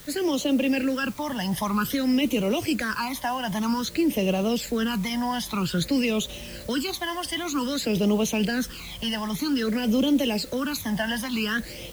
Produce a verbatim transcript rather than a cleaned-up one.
Empezamos en primer lugar por la información meteorológica. A esta hora tenemos quince grados fuera de nuestros estudios. Hoy esperamos cielos nubosos de nubes altas y de evolución diurna durante las horas centrales del día